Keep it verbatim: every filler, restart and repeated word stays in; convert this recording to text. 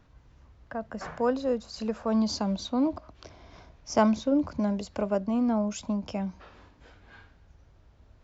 как использовать в телефоне samsung samsung на беспроводные наушники